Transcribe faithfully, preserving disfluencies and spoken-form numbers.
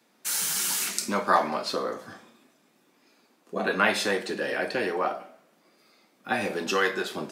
No problem whatsoever. What a nice shave today. I tell you what, I have enjoyed this one.